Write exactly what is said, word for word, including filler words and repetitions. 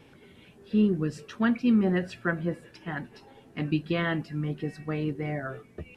He was twenty minutes from his tent and began to make his way there.